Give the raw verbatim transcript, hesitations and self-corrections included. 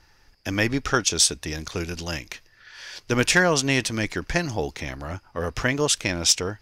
and may be purchased at the included link. The materials needed to make your pinhole camera are a Pringles canister,